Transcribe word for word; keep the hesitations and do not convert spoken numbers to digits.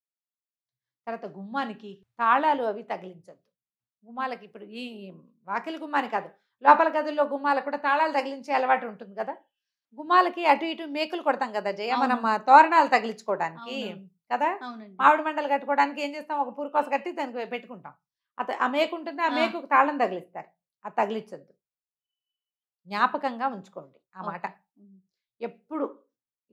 తర్వాత గుమ్మానికి తాళాలు అవి తగిలించద్దు. గుమ్మాలకి ఇప్పుడు ఈ వాకిలి గుమ్మాని కాదు, లోపల గదుల్లో గుమ్మాలకు కూడా తాళాలు తగిలించే అలవాటు ఉంటుంది కదా. గుమ్మాలకి అటు ఇటు మేకులు కొడతాం కదా జయ, మనం తోరణాలు తగిలించుకోవడానికి కదా, మామిడి మండలు కట్టుకోవడానికి ఏం చేస్తాం, ఒక పూరుకోస కట్టి దానికి పెట్టుకుంటాం. అత ఆ మేకు ఉంటుంది, ఆ మేకు తాళం తగిలిస్తారు. అది తగిలించద్దు, జ్ఞాపకంగా ఉంచుకోండి ఆ మాట. ఎప్పుడు